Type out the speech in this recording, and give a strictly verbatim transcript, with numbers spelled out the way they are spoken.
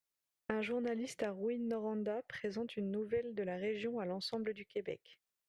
Un journaliste à Rouyn-Noranda présente une nouvelle de la région à l'ensemble du Québec.